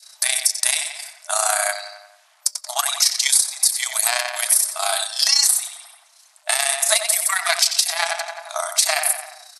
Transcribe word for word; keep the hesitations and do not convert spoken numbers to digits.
Dave, Dave, um, I want to introduce an interview we had with uh, Lizzie. And thank you very much, Chad, or Chad,